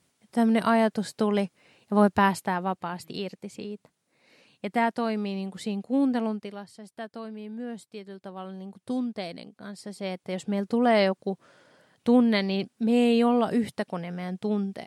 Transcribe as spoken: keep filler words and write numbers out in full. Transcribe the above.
Tämmöinen ajatus tuli ja voi päästää vapaasti irti siitä. Ja tämä toimii niin kuin siinä kuuntelun tilassa. Sitä toimii myös tietyllä tavalla niin kuin tunteiden kanssa se, että jos meillä tulee joku tunne, niin me ei olla yhtä kuin ne meidän tunteet.